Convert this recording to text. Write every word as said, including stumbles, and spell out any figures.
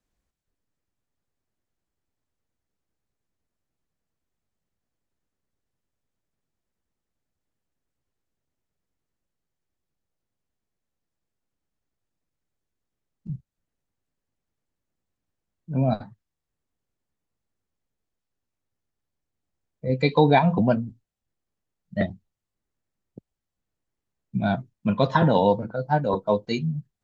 Đúng rồi, cái cái cố gắng của mình. Nè, mà mình có thái độ mình có thái độ cầu tiến.